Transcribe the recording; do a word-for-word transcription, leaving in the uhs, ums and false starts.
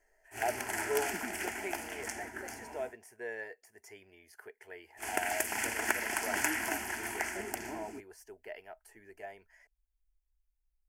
Um, well, looking, let, let's just dive into the to the team news quickly. Um, we were still getting up to the game.